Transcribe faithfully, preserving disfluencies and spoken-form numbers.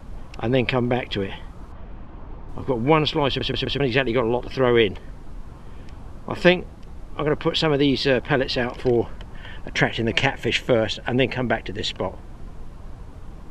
and then come back to it. I've got one slice of, I haven't exactly got a lot to throw in. I think I'm going to put some of these uh, pellets out for attracting the catfish first, and then come back to this spot.